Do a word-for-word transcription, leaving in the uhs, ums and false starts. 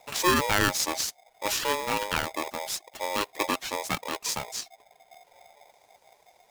Free Isis, a streamlined algorithms to make predictions that make sense.